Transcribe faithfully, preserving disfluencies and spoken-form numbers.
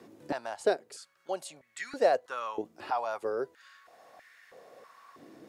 M S X. Once you do that though, however,